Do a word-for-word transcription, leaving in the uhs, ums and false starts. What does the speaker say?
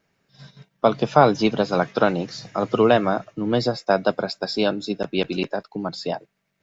Pel que fa als llibres electrònics, el problema només ha estat de prestacions i de viabilitat comercial.